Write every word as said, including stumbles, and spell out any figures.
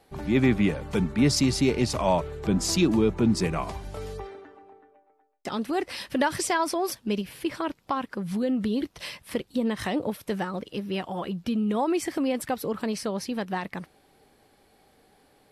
w w w punt b c c s a punt co punt z a. Antwoord. Vandag gesels ons met die Fugard Park Woonbuurt Vereniging, oftewel die F W A, 'n dinamiese gemeenskapsorganisasie wat werk aan